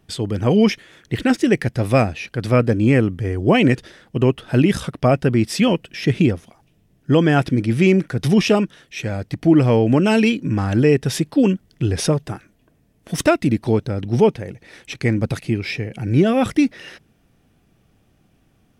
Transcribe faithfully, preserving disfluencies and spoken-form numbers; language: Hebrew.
פרופסור בן הרוש, נכנסתי לכתבה שכתבה דניאל בוויינט אודות הליך הקפאת הביציות שהיא עברה. לא מעט מגיבים כתבו שם שהטיפול ההורמונלי מעלה את הסיכון לסרטן. הופתעתי לקרוא את התגובות האלה, שכן בתחקיר שאני ערכתי,